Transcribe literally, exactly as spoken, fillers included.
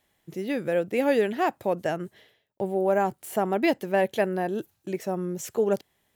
intervjuer. Och det har ju den här podden och vårat samarbete verkligen liksom skolat